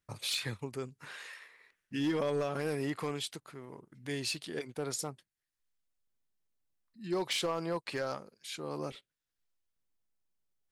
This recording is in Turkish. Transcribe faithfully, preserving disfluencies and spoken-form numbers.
Bir şey oldun. İyi vallahi aynen iyi konuştuk. Değişik, enteresan. Yok şu an yok ya şu aralar.